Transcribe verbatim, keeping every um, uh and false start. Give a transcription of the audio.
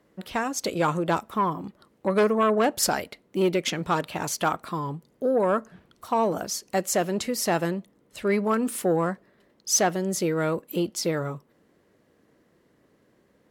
podcast at yahoo dot com, or go to our website, the addiction podcast dot com, or call us at seven two seven, three one four, seven zero eight zero.